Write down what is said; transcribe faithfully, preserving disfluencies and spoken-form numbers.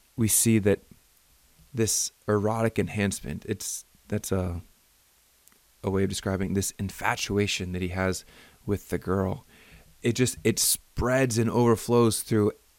we see that this erotic enhancement, it's that's a a way of describing this infatuation that he has with the girl. It just, it spreads and overflows through